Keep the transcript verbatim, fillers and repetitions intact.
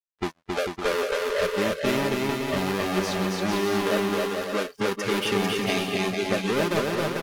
Flotation.